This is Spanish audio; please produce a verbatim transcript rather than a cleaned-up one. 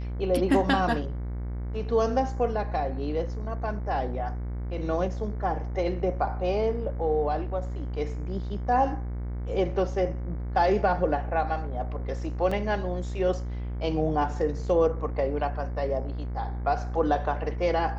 y le digo, mami, si tú andas por la calle y ves una pantalla que no es un cartel de papel o algo así, que es digital, entonces cae bajo la rama mía, porque si ponen anuncios en un ascensor porque hay una pantalla digital, vas por la carretera